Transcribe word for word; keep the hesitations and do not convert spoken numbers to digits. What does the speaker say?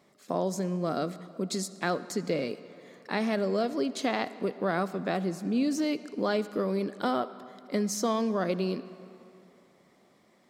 falls in love, which is out today. I had a lovely chat with Ralph about his music, life growing up, and songwriting.